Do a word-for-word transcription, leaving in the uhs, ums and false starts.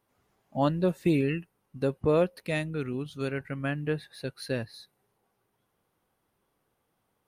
On the field, the Perth Kangaroos were a tremendous success.